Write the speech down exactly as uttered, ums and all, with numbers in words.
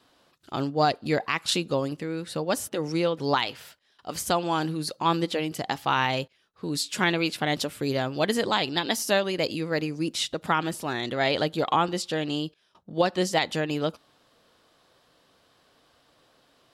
on what you're actually going through. So what's the real life of someone who's on the journey to F I, who's trying to reach financial freedom? What is it like? Not necessarily that you've already reached the promised land, right? Like you're on this journey. What does that journey look like?